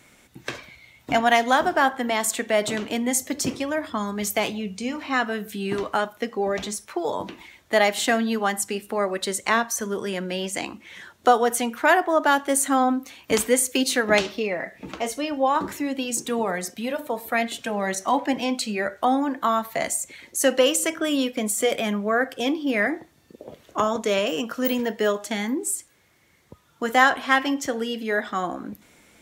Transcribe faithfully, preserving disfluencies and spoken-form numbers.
And what I love about the master bedroom in this particular home is that you do have a view of the gorgeous pool that I've shown you once before, which is absolutely amazing. But what's incredible about this home is this feature right here. As we walk through these doors, beautiful French doors open into your own office. So basically you can sit and work in here all day, including the built-ins, without having to leave your home.